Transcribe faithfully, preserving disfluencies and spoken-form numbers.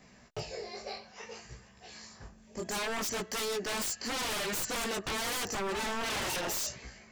Потому что ты недостоин, что ли, поэтому не можешь.